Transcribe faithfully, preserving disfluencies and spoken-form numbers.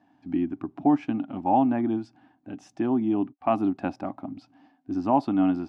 to be the proportion of all negatives that still yield positive test outcomes. This is also known as a